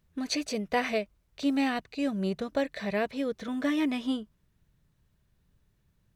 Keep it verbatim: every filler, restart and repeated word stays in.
मुझे चिंता है कि मैं आपकी उम्मीदों पर खरा भी उतरूंगा या नहीं।